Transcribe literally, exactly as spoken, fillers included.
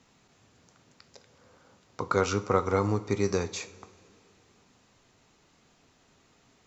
покажи программу передач